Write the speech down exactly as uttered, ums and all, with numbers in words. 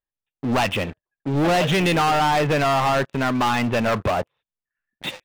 Legend. Legend in our eyes and our hearts and our minds and our butts.